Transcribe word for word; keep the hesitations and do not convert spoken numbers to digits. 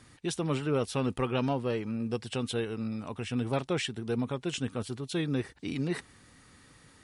Jest to możliwe od strony programowej dotyczącej określonych wartości, tych demokratycznych, konstytucyjnych i innych.